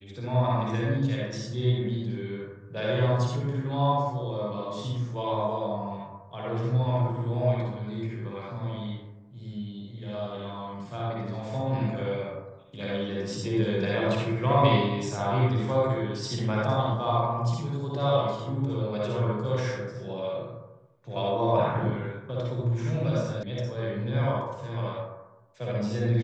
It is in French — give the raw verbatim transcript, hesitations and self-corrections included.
Justement, un de mes amis qui a décidé, lui, de d'aller un petit peu plus loin pour, heu, bah, aussi pouvoir avoir un un logement un peu plus grand étant donné que, bah, maintenant il il il a il a une femme et des enfants donc heu, il a il a décidé de d'aller un petit peu plus loin mais ça arrive des fois que si le matin il part un petit peu trop tard et qu'il loupe, heu, on va dire le coche pour, heu, pour avoir le pas trop de bouchons, bah, ça va lui mettre, ouais, une heure pour faire, heu, faire une dizaine de